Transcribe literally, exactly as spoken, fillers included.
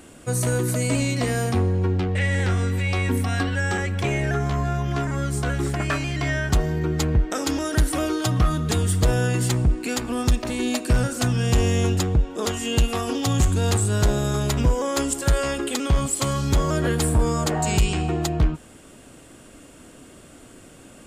Nossa filha, eu ouvi falar que eu amo a vossa filha. Amor, fala para teus pais que eu prometi casamento. Hoje vamos casar. Mostra que nosso amor é forte.